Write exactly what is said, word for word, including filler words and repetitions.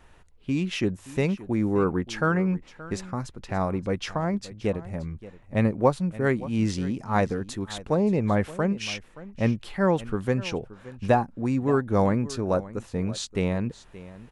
He should think we were returning his hospitality by trying to get at him, and it wasn't very easy either to explain in my French and Carol's provincial that we were going to let the thing stand